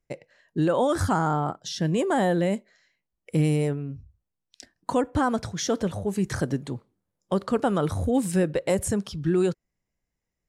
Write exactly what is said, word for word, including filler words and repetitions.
לאורך השנים האלה, כל פעם התחושות הלכו והתחדדו. עוד כל פעם הלכו ובעצם קיבלו יותר.